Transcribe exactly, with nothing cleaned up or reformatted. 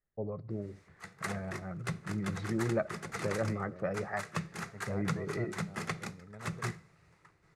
هو برضه آه، مش بيقول لا، شغال معاك في اي حاجه. انت طيب عارف اصلا إيه- ان ان إن انا كنت